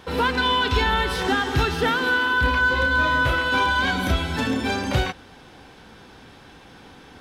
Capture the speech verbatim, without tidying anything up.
بنا گشتم خوش است